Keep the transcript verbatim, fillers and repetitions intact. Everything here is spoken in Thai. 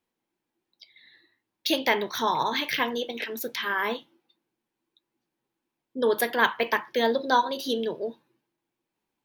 เพียงแต่หนูขอให้ครั้งนี้เป็นครั้งสุดท้ายหนูจะกลับไปตักเตือนลูกน้องในทีมหนู